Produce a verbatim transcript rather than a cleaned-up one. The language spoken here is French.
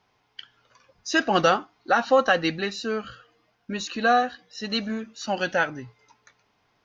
Cependant, la faute à des blessures musculaires, ses débuts sont retardés.